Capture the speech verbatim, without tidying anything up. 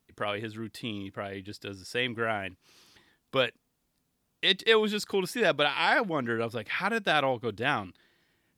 probably his routine. He probably just does the same grind. But it it was just cool to see that. But I wondered, I was like, how did that all go down?